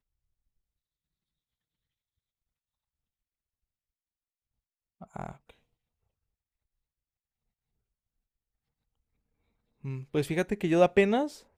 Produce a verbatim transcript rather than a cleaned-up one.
Ah, ok. Mm, Pues fíjate que yo de apenas